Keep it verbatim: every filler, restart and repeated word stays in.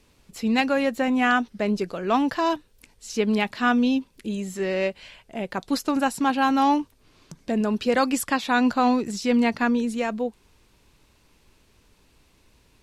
Tradycyjnego jedzenia będzie golonka z ziemniakami i z e, kapustą zasmażaną. Będą pierogi z kaszanką, z ziemniakami i z jabłkami.